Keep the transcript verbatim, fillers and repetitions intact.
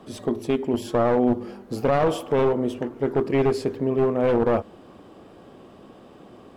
ciklusa u zdravstvu. Evo, mi smo preko trideset milijuna eura